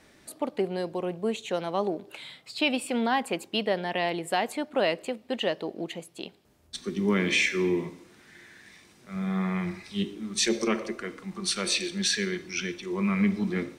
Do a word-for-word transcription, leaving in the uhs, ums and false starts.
спортивної боротьби «Що на валу». Ще вісімнадцять піде на реалізацію проєктів бюджету участі. Сподіваюся, що е, ця практика компенсації з місцевих бюджетів вона не буде